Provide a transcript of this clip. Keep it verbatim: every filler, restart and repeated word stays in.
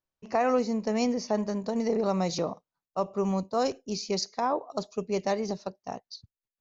Comunicar-ho a l'Ajuntament de Sant Antoni de Vilamajor, al promotor i, si escau, als propietaris afectats.